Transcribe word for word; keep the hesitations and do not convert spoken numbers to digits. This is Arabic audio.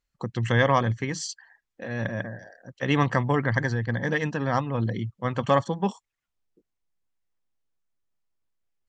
كنت مشيره على الفيس. آه تقريبا كان برجر حاجه زي كده. ايه ده، انت اللي عامله ولا ايه؟ وانت بتعرف تطبخ؟